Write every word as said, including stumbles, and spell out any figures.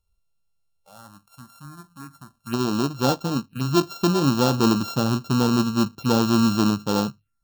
Kesinlikle çok güzel olur. Zaten biz de tutamıyoruz ya böyle bir sahil kenarına gidip plajda yüzelim falan.